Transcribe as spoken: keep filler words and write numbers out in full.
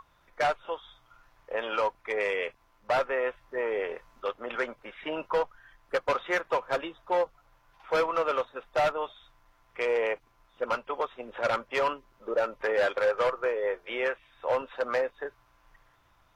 casos en lo que va de este dos mil veinticinco, que por cierto, Jalisco fue uno de los estados que se mantuvo sin sarampión durante alrededor de diez, once meses,